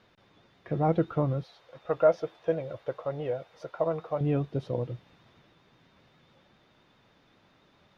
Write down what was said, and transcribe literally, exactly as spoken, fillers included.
Keratoconus, a progressive thinning of the cornea, is a common corneal disorder.